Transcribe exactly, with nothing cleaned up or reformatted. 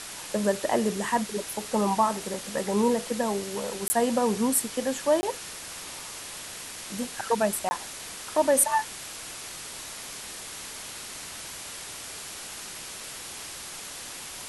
تفضل تقلب لحد ما تفك من بعض كده وتبقى جميله كده و- وسايبه وجوسي كده شويه. دي ربع ساعه. ربع ساعه.